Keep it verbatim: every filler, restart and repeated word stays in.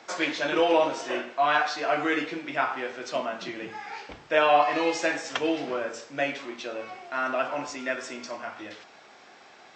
Speech, and in all honesty, I actually, I really couldn't be happier for Tom and Julie. They are, in all senses of all the words, made for each other, and I've honestly never seen Tom happier.